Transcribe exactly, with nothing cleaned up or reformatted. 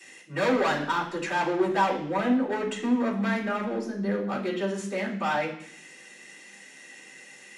No one ought to travel without one or two of my novels in their luggage as a standby.